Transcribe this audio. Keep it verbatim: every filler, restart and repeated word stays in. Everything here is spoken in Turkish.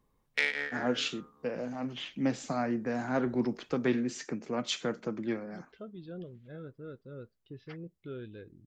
Her şeyde, her mesaide, her grupta belli sıkıntılar çıkartabiliyor E, ya. tabii canım. Evet, evet, evet. Kesinlikle öyle.